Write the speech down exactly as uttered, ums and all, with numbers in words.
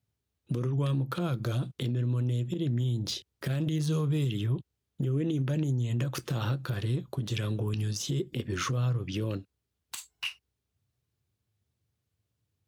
Buri rwamukaaga emirimo neeba eri mingi kandi eizooba eryo nyowe nimba ninyenda kutaaha kare kugira ngu nyozye ebijwaro byona.